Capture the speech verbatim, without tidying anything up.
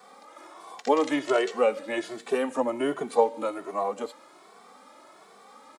One of these resignations came from a new consultant endocrinologist